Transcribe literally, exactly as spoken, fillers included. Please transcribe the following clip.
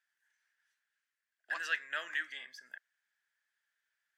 And there's like no new games in there.